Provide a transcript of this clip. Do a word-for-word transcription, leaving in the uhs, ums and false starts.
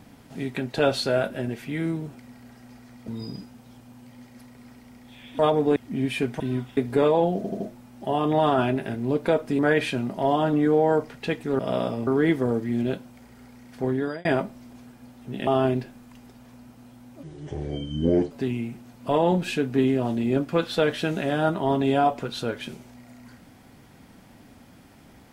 you can test that, and if you um, probably you should you go online and look up the information on your particular uh, reverb unit for your amp and find what the ohms should be on the input section and on the output section.